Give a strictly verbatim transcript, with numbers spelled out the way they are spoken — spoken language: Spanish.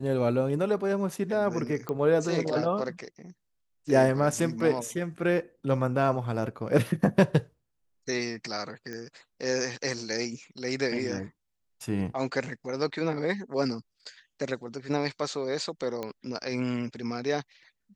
en el balón. Y no le podíamos decir nada porque como era el dueño Sí, del claro, balón, porque y sí, además pues ni siempre, modo. siempre lo mandábamos al arco. Sí, claro, es que es, es ley, ley de Es vida. ley. Sí. Aunque recuerdo que una vez, bueno, te recuerdo que una vez pasó eso, pero no- en primaria